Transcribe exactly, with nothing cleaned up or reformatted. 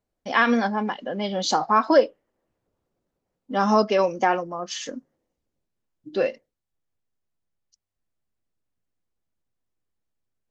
阿曼达他买的那种小花卉，然后给我们家龙猫吃。对，